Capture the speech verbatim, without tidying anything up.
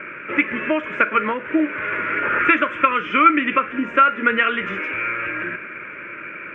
Techniquement, je trouve ça complètement con. Tu sais, genre tu fais un jeu, mais il est pas finissable d'une manière legit.